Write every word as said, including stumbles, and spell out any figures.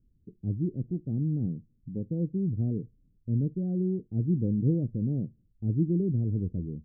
আজি একো কাম নাই, বতৰটোও ভাল, এনেকে আৰু আজি বন্ধও আছে ন, আজি গ'লেই ভাল হ'ব চাগে।